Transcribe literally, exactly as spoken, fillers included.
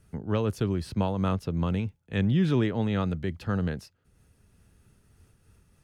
relatively small amounts of money, and usually only on the big tournaments.